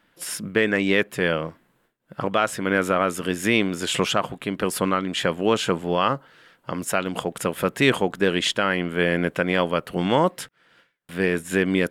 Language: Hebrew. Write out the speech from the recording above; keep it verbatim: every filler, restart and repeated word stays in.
בין היתר, ארבעה סימני אזהרה זריזים, זה שלושה חוקים פרסונליים שעברו השבוע, אמסלם חוק צרפתי, חוק דרעי שתיים ונתניהו והתרומות, וזה מייצר